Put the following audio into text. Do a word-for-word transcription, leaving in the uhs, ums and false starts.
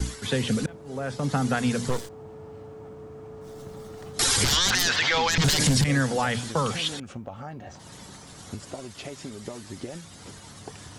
conversation, but nevertheless, sometimes I need to put to go into the container of life first. Came in from behind us and started chasing the dogs again.